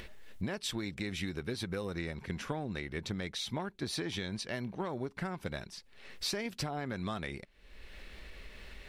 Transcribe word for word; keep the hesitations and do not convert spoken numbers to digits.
NetSuite gives you the visibility and control needed to make smart decisions and grow with confidence. Save time and money.